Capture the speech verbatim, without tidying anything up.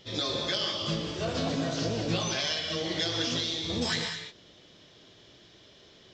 No gun. Gun machine. Gun machine.